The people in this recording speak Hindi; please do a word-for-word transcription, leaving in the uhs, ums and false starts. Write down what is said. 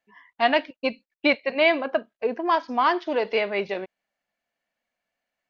है ना कि, कि, कितने मतलब एकदम आसमान छू लेते हैं भाई जमीन।